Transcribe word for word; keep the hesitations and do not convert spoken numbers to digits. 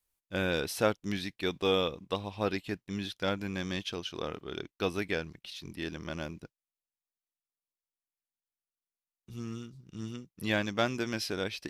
Ee, sert müzik ya da daha hareketli müzikler dinlemeye çalışıyorlar böyle gaza gelmek için diyelim herhalde. Hı hı, hı hı. Yani ben de mesela işte